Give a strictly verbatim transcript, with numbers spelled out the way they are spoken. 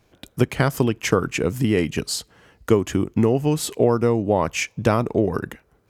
the Catholic Church of the Ages. Go to novus ordo watch dot org.